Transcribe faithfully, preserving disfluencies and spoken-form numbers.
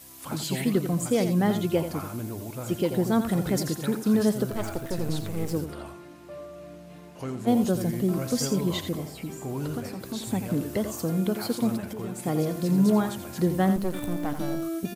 Il suffit de penser à l'image du gâteau. Si quelques-uns prennent presque tout, il ne reste presque plus rien pour les autres. Même dans un pays aussi riche que la Suisse, trois cent trente-cinq mille personnes doivent se contenter d'un salaire de moins de vingt-deux francs par heure.